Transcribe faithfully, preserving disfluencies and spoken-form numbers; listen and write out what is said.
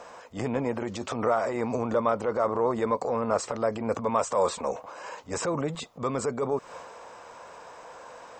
ይህንን የድርጅቱን ራዕይም እውን ለማድረግ አብሮ የመቆምን አስፈላጊነት በማስታወስ ነው። የሰው ልጅ በመዘገበው